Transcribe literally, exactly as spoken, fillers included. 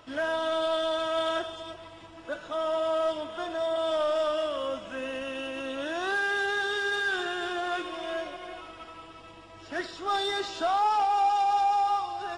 چشمای شاه